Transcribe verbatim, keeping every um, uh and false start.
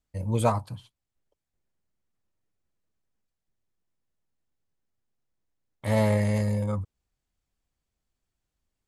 وزعتر. آه